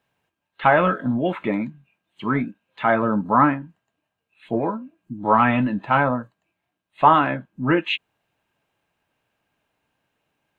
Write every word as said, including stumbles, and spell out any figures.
Tyler and Wolfgang. three. Tyler and Brian. four. Brian and Tyler. five. Rich